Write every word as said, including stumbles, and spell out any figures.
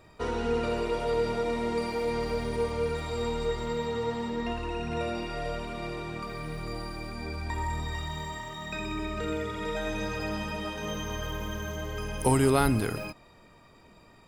Oleolander.